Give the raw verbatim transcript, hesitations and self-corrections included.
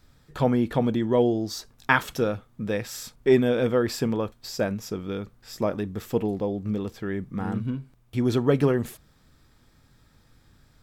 comedy comedy roles after this, in a, a very similar sense of the slightly befuddled old military man. Mm-hmm. He was a regular in